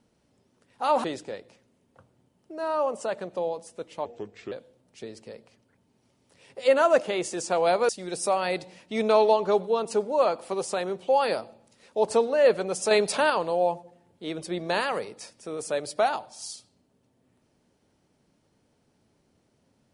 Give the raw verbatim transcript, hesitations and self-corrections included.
I'll have cheesecake. No, on second thoughts, the chocolate chip cheesecake. In other cases, however, you decide you no longer want to work for the same employer, or to live in the same town, or even to be married to the same spouse.